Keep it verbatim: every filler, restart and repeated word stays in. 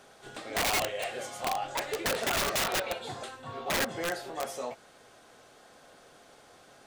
Oh yeah, this is hot. I'm embarrassed for myself.